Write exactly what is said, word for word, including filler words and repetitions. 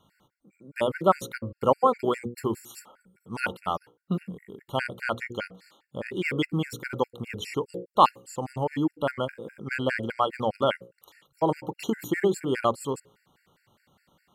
det är ganska bra ändå i en tuff marknad, kan, kan jag tycka. EBIT minskade dock med tjugoåtta, så man har gjort det med, med lägre marginaler. Talar man på Q fyra isolerat så